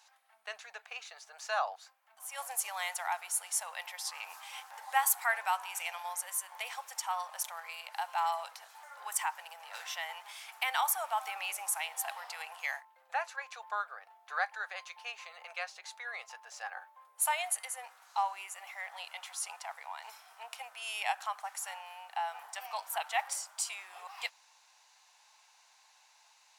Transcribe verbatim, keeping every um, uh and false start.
than through the patients themselves. Seals and sea lions are obviously so interesting. The best part about these animals is that they help to tell a story about what's happening in the ocean and also about the amazing science that we're doing here. That's Rachel Bergeron, Director of Education and Guest Experience at the center. Science isn't always inherently interesting to everyone. It can be a complex and um, difficult subject to get